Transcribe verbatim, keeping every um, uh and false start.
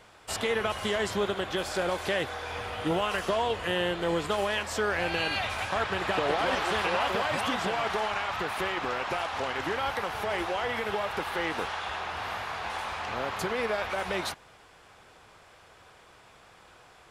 Skated up the ice with him and just said, okay, you want to go? And there was no answer, and then Hartman got so the gloves in. And why is Dubois going after Faber at that point? If you're not going to fight, why are you going to go after Faber? Uh, to me, that, that makes...